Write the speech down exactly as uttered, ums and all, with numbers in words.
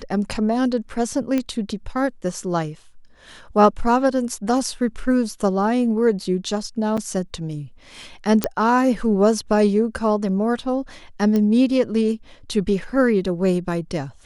am commanded presently to depart this life, while Providence thus reproves the lying words you just now said to me, and I, who was by you called immortal, am immediately to be hurried away by death.